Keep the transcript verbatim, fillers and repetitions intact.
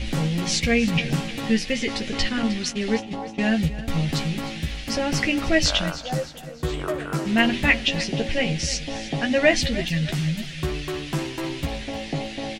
The stranger, whose visit to the town was the original germ of the party, was asking questions about the manufacturers of the place and the rest of the gentlemen.